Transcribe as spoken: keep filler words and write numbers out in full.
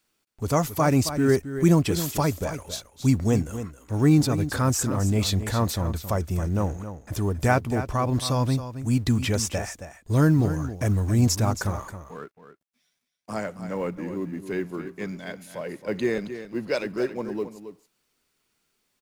With our fighting spirit, we don't just fight battles, we win them. Marines are the constant our nation counts on to fight the unknown. And through adaptable problem solving, we do just that. Learn more at marines dot com. I have no idea who would be favored in that fight. Again, we've got a great one to look